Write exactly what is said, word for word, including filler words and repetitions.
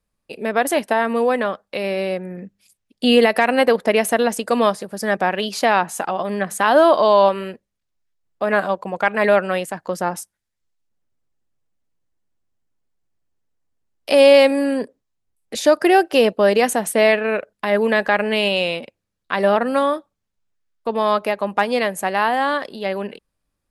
Me parece que está muy bueno. Em, ¿y la carne te gustaría hacerla así como si fuese una parrilla asa- o un asado o, mm, o, na- o como carne al horno y esas cosas? Em, yo creo que podrías hacer alguna carne al horno, como que acompañe la ensalada y algún...